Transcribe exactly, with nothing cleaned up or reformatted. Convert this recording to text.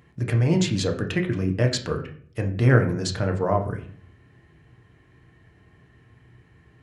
The Comanches are particularly expert and daring in this kind of robbery.